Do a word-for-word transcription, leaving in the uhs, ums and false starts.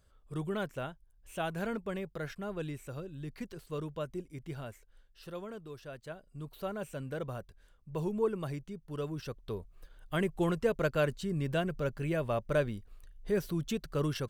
रुग्णाचा साधारणपणे प्रश्नावलीसह लिखित स्वरूपातील इतिहास श्रवणदोषाच्या नुकसानासंदर्भात बहुमोल माहिती पुरवू शकतो आणि कोणत्या प्रकारची निदान प्रक्रिया वापरावी हे सूचित करू शकतो.